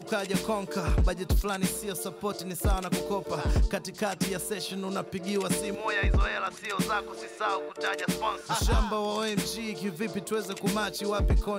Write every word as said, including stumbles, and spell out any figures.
Ukaja konka, budget fulani sio support ni sawa na kukopa. Katikati ya session unapigiwa simu, moja hizo hela sio zako, sisahau kutaja sponsor. Shamba wa O M G kivipi tuweze kumachi wapi